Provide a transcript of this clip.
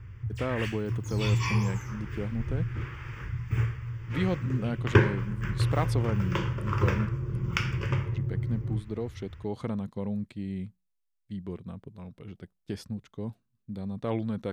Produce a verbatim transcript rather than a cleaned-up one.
alebo je to celé aspoň nejak vytiahnuté. Výhodné, akože spracovaní pekné púzdro, všetko, ochrana korunky, výborná, podľa úplne, že tak tesnúčko. Daná tá luneta,